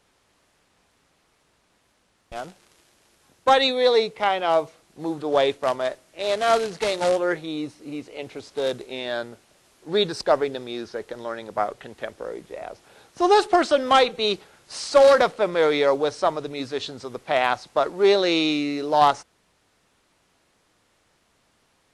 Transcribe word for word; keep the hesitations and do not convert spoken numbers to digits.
But he really kind of moved away from it. And now that he's getting older, he's, he's interested in rediscovering the music and learning about contemporary jazz. So this person might be sort of familiar with some of the musicians of the past, but really lost